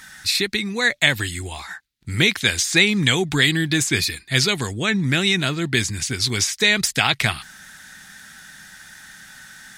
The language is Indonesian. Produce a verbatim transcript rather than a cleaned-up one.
Shipping wherever you are. Make the same no-brainer decision as over one million other businesses with Stamps dot com.